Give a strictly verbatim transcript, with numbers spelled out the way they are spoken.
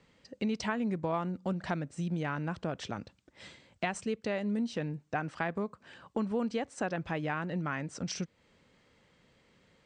In Italien geboren und kam mit sieben Jahren nach Deutschland. Erst lebte er in München, dann Freiburg und wohnt jetzt seit ein paar Jahren in Mainz und studiert.